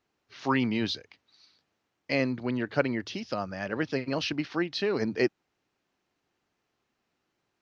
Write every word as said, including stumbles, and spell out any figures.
free music. And when you're cutting your teeth on that, everything else should be free too. And it